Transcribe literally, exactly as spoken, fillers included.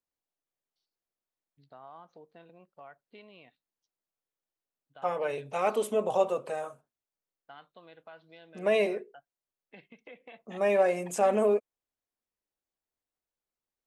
दांत होते हैं लेकिन काटती नहीं है। हाँ दांत भाई, दांत उसमें बहुत होते हैं। दांत तो मेरे पास भी है, मैं भी नहीं नहीं काटता। नहीं भाई, इंसानों